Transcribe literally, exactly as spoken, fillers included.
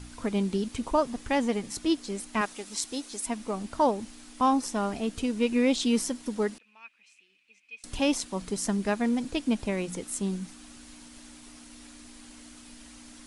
awkward indeed to quote the president's speeches after the speeches have grown cold. Also, a too vigorous use of the word democracy is distasteful to some government dignitaries, it seems.